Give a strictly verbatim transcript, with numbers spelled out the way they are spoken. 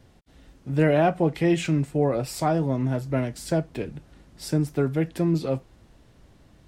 Their application for asylum has been accepted, since they're victims of